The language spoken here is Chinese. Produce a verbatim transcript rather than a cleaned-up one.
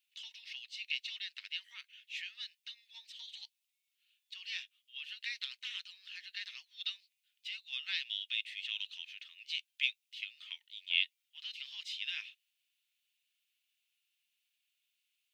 掏出手机给教练打电话，询问灯光操作。教练，我是该打大灯还是该打雾灯？结果赖某被取消了考试成绩，并停考一年。我倒挺好奇的呀。